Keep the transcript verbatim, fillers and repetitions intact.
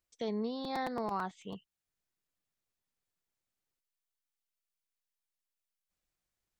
tenían o así.